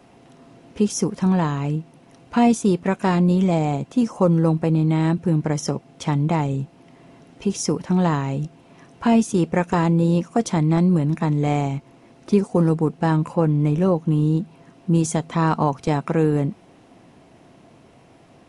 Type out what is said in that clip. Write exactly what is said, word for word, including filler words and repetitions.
ภิกษุทั้งหลายภัยสี่ประการนี้แลที่คนลงไปในน้ำพึงประสบฉันใดภิกษุทั้งหลายภัยสี่ประการนี้ก็ฉันนั้นเหมือนกันแลที่กุลบุตรบางคนในโลกนี้มีศรัทธาออกจากเรือน